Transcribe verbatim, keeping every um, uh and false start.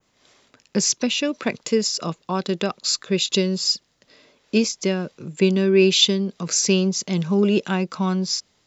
A special practice of Orthodox Christians is their veneration of saints and holy icons